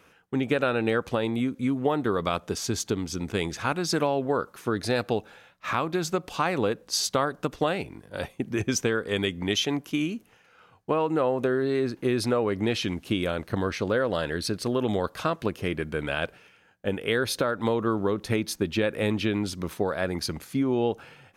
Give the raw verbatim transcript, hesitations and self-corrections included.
When you get on an airplane, you, you wonder about the systems and things. How does it all work? For example, how does the pilot start the plane? Is there an ignition key? Well, no, there is, is no ignition key on commercial airliners. It's a little more complicated than that. An air start motor rotates the jet engines before adding some fuel.